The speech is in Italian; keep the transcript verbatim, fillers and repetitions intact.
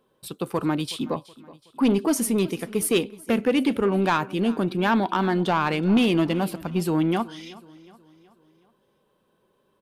sotto forma di cibo. Quindi questo significa che se per periodi prolungati noi continuiamo a mangiare meno del nostro fabbisogno,